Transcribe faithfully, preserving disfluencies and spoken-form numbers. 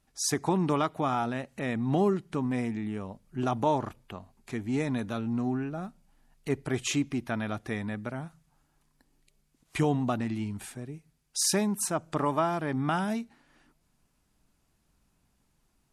secondo la quale è molto meglio l'aborto che viene dal nulla e precipita nella tenebra, piomba negli inferi, senza provare mai